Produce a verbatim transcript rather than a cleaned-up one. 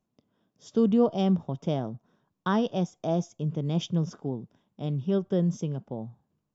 Studio M Hotel I S S International School and Hilton Singapore